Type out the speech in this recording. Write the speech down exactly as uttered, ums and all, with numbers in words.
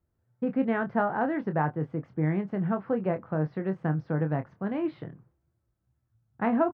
He could now tell others about this experience and hopefully get closer to some sort of explanation. I hope